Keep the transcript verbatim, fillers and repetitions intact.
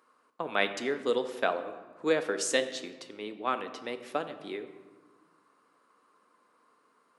Oh, my dear little fellow, whoever sent you to me wanted to make fun of you.